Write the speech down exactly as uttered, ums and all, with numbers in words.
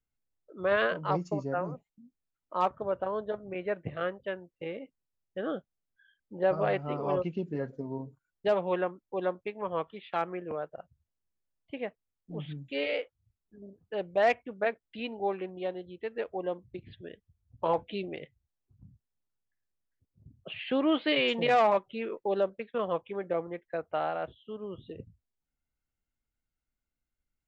मैं तो वही आपको चीज है ना। बताऊं आपको बताऊं जब मेजर ध्यानचंद थे, है ना, जब हाँ आई हाँ, थिंक हॉकी के प्लेयर थे वो। जब ओलम, ओलंपिक में हॉकी शामिल हुआ था, ठीक है, हम्म। उसके बैक टू बैक तीन गोल्ड इंडिया ने जीते थे ओलंपिक्स में, हॉकी में। शुरू से अच्छा। इंडिया हॉकी ओलंपिक्स में हॉकी में डोमिनेट करता आ रहा, शुरू से।